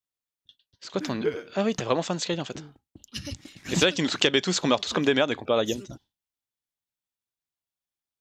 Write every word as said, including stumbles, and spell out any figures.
C'est quoi ton ah oui, tu es vraiment fan de Sky en fait. Et c'est vrai qu'ils nous cabait tous, qu'on meurt tous comme des merdes et qu'on perd la game.